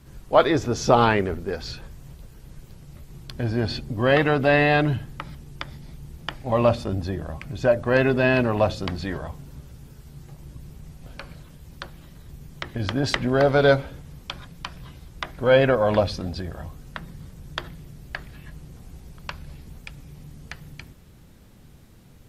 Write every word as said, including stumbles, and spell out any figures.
What is the sign of this? Is this greater than or less than zero? Is that greater than or less than zero? Is this derivative greater or less than zero?